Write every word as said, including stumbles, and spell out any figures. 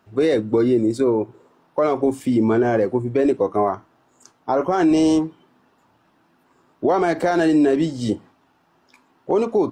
bóyá gbọ́yé ní so kọ́lọ́n kó fi ìmọ̀nà rẹ̀ kó fi bẹ́ẹ̀ nìkọ̀ọ̀kan wa. Al-Qur'an ní wa ma kana lin-nabiyyi ó ní kò